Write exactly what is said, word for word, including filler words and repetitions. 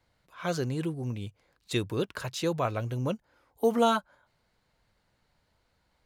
हाजोनि रुगुंनि जोबोद खाथियाव बारलांदोंमोन अब्ला